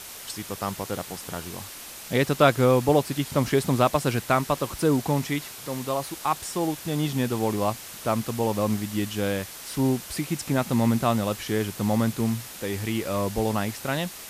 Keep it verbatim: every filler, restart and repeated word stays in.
si to Tampa teda postražila. Je to tak, bolo cítiť v tom šiestom zápase, že Tampa to chce ukončiť, tomu Dallasu absolútne nič nedovolila. Tam to bolo veľmi vidieť, že sú psychicky na to momentálne lepšie, že to momentum tej hry bolo na ich strane.